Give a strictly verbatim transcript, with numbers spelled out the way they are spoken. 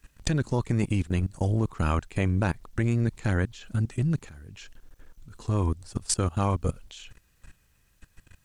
Ten o'clock in the evening all the crowd came back, bringing the carriage, and in the carriage the clothes of Sir Hawerburch.